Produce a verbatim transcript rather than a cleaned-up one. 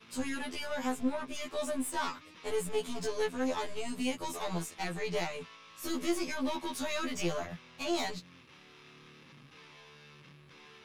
Toyota dealer has more vehicles in stock and is making delivery on new vehicles almost every day. So visit your local Toyota dealer and